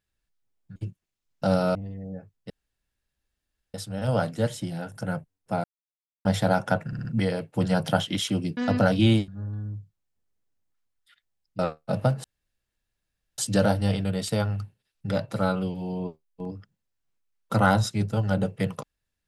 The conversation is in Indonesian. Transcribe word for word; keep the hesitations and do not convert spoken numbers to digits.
Eh, Iya. ya sebenarnya wajar sih ya kenapa masyarakat dia punya trust issue gitu. Apalagi Hmm. eh, apa sejarahnya Indonesia yang nggak terlalu keras gitu ngadepin